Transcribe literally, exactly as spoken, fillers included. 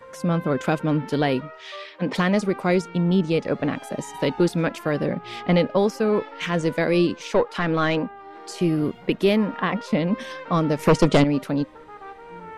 six month or twelve month delay. And Planes requires immediate open access, so it goes much further. And it also has a very short timeline to begin action on the first of January twenty twenty.